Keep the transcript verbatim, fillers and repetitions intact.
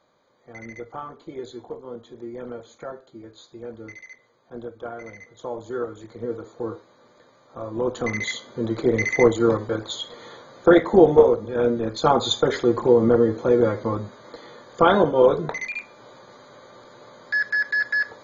And the pound key is equivalent to the M F start key. It's the end of end of dialing. It's all zeros. You can hear the four uh, low tones indicating four zero bits. Very cool mode, and it sounds especially cool in memory playback mode. Final mode